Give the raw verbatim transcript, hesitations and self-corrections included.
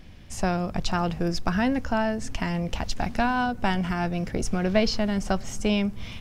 So a child who's behind the class can catch back up and have increased motivation and self-esteem,